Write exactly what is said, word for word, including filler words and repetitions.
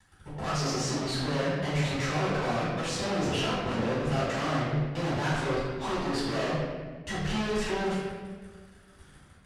Crosses the city square, enters a trolley car, or stands in a shop window without trying, in a bathrobe, pointless way, to peer through